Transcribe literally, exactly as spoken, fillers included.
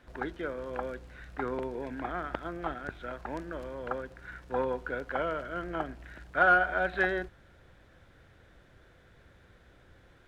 yo manga sa hono o ka